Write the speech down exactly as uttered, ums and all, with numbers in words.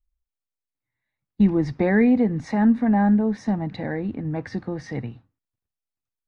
He was buried in San Fernando Cemetery in Mexico City.